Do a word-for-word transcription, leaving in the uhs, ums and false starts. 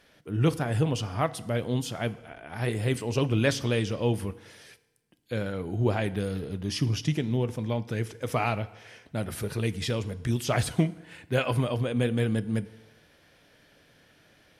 lucht hij helemaal zijn hart bij ons. Hij, hij heeft ons ook de les gelezen over uh, hoe hij de, de journalistiek in het noorden van het land heeft ervaren. Nou, dat vergeleek hij zelfs met Bild-Zeitung. De, of, of met, met, met, met